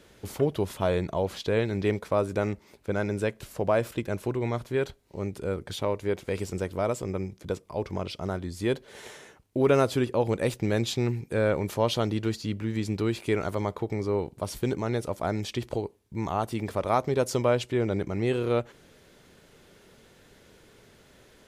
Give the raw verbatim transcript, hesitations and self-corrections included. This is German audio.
Fotofallen aufstellen, in dem quasi dann, wenn ein Insekt vorbeifliegt, ein Foto gemacht wird und äh, geschaut wird, welches Insekt war das, und dann wird das automatisch analysiert. Oder natürlich auch mit echten Menschen äh, und Forschern, die durch die Blühwiesen durchgehen und einfach mal gucken, so, was findet man jetzt auf einem stichprobenartigen Quadratmeter zum Beispiel, und dann nimmt man mehrere.